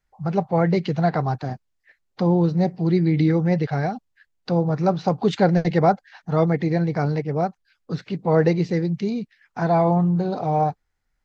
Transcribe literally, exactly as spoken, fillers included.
मतलब per day कितना कमाता है. तो उसने पूरी वीडियो में दिखाया. तो मतलब सब कुछ करने के बाद, रॉ मटेरियल निकालने के बाद, उसकी पर डे की सेविंग थी अराउंड